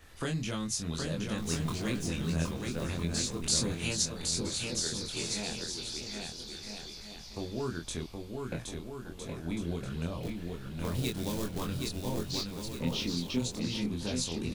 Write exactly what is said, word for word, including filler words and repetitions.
Friend Johnson was Friend evidently Johnson greatly nettled at having slipped so handsomely so handsome as we had. A word or two, a word or two, a word or two. We wouldn't know, we wouldn't know. For he had lowered one of his boats, and she was just entering the vessel.